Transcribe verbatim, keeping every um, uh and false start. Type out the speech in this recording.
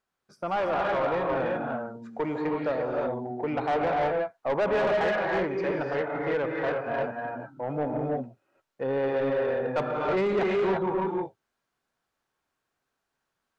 الصناعي بقى حوالينا في كل حتة وكل حاجة، أو بقى بيعمل حاجات كتير، بيساعدنا في حاجات كتيرة في حياتنا عموما عموما. إيه طب إيه هي حدوده؟